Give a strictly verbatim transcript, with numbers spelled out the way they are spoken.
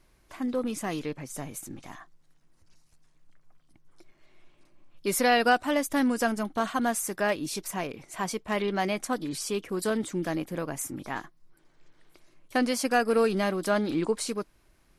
탄도미사일을 발사했습니다. 이스라엘과 팔레스타인 무장정파 하마스가 이십사일, 사십팔 일 만에 첫 일시 교전 중단에 들어갔습니다. 현지 시각으로 이날 오전 일곱 시부터